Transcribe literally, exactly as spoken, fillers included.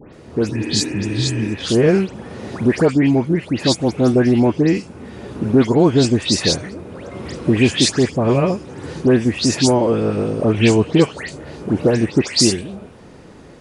Il y a des sociétés industrielles, des cabines mobiles qui sont en train d'alimenter de gros investisseurs. Et je citerai par là l'investissement euh, algéro-turc, qui est le textile.